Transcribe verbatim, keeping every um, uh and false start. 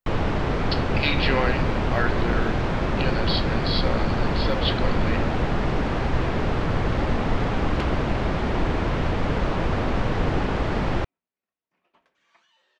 He joined Arthur Guinness and Son, and subsequently